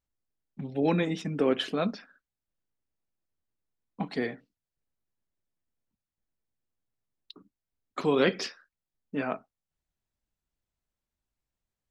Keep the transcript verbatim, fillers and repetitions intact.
Wohne ich in Deutschland? Okay, korrekt. Ja,